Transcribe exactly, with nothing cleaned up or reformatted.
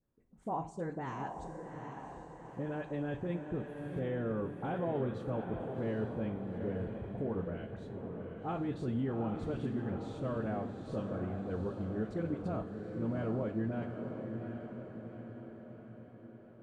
foster that. And I and I think the fair, I've always felt the fair thing with quarterbacks. Obviously, year one, especially if you're going to start out somebody in their rookie year, it's going to be tough, no matter what. You're not